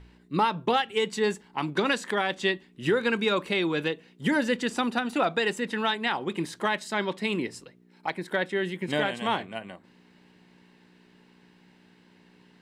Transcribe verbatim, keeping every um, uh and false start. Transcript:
My butt itches, I'm gonna scratch it, you're gonna be okay with it. Yours itches sometimes too, I bet it's itching right now. We can scratch simultaneously. I can scratch yours, you can no, scratch no, no, mine. No, no, no.